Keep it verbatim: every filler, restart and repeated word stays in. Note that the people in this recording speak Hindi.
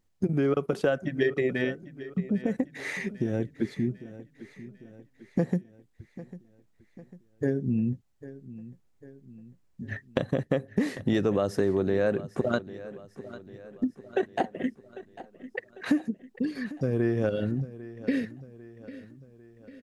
देवा प्रसाद की बेटी ने। यार कुछ भी। हम्म। ये तो बात सही बोले यार, पुराने। अरे हाँ।